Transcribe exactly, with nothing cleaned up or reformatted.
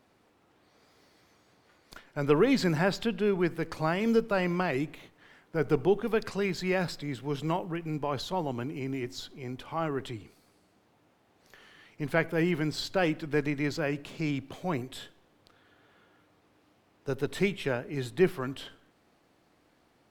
And the reason has to do with the claim that they make that the book of Ecclesiastes was not written by Solomon in its entirety. In fact, they even state that it is a key point, that the teacher is different